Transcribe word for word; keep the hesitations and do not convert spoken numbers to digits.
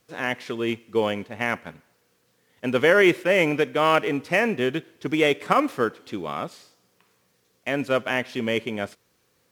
is actually going to happen. And the very thing that God intended to be a comfort to us ends up actually making us